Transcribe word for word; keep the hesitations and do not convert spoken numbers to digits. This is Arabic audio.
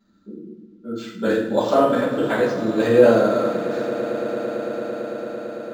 بح- مؤخرا بحب الحاجات اللي هي